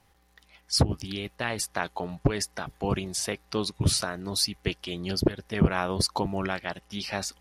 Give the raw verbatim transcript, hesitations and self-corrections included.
Su dieta está compuesta por insectos, gusanos y pequeños vertebrados como lagartijas